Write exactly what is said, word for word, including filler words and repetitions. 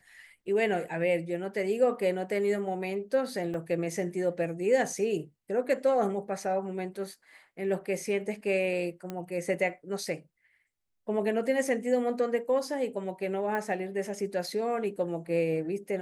Y bueno, a ver, yo no te digo que no he tenido momentos en los que me he sentido perdida, sí. Creo que todos hemos pasado momentos en los que sientes que como que se te, no sé, como que no tiene sentido un montón de cosas y como que no vas a salir de esa situación y como que, viste,